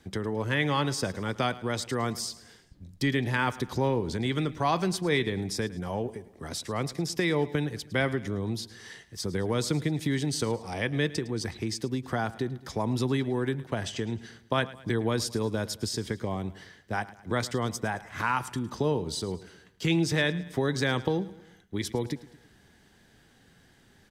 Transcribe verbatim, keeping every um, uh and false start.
And Turtle, well, hang on a second. I thought restaurants didn't have to close. And even the province weighed in and said, no, it, restaurants can stay open. It's beverage rooms. And so there was some confusion. So I admit it was a hastily crafted, clumsily worded question, but there was still that specific on that restaurants that have to close. So King's Head, for example, we spoke to